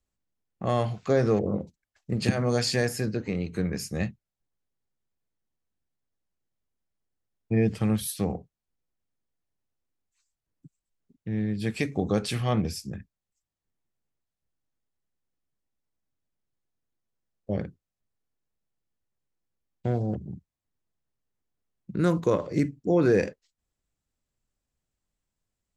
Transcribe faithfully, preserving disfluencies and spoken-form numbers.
ああ、北海道の日ハムが試合するときに行くんですね。えー、楽しそう。えー、じゃあ結構ガチファンですね。はい。おー、なんか一方で、